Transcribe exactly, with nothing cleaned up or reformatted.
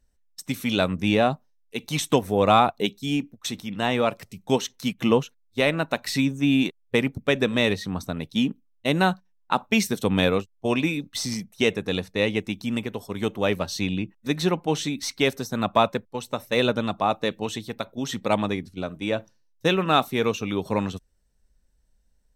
στη Φιλανδία, εκεί στο βορρά, εκεί που ξεκινάει ο αρκτικός κύκλος, για ένα ταξίδι, περίπου πέντε μέρες ήμασταν εκεί. Ένα απίστευτο μέρος, πολύ συζητιέται τελευταία, γιατί εκεί είναι και το χωριό του Άι Βασίλη. Δεν ξέρω πόσοι σκέφτεστε να πάτε, πώς θα θέλατε να πάτε, πώς έχετε ακούσει πράγματα για τη Φιλανδία. Θέλω να αφιερώσω λίγο χρόνο σε αυτό.